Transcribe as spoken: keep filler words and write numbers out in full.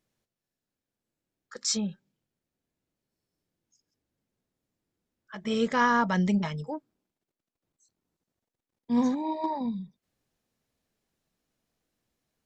그치. 아, 내가 만든 게 아니고? 어,